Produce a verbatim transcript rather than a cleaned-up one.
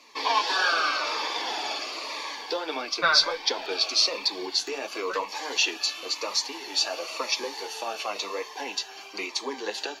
Dynamite and the smoke jumpers descend towards the airfield on parachutes as Dusty, who's had a fresh lick of firefighter red paint, leads Windlifter